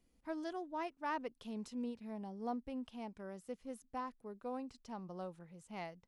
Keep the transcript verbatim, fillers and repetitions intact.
Her little white rabbit came to meet her in a lumping canter as if his back were going to tumble over his head.